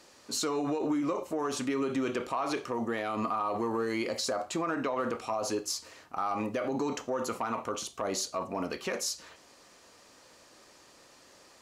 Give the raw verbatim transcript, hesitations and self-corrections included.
So what we look for is to be able to do a deposit program uh, where we accept two hundred dollar deposits um, that will go towards the final purchase price of one of the kits.